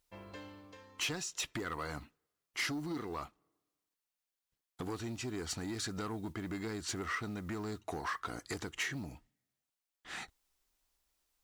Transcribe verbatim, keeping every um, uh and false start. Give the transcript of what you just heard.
Часть первая. Чувырла. Вот интересно, если дорогу перебегает совершенно белая кошка, это к чему?